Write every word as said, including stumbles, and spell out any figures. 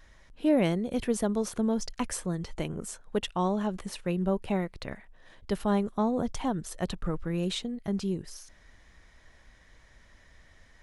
Herein it resembles the most excellent things, which all have this rainbow character, defying all attempts at appropriation and use.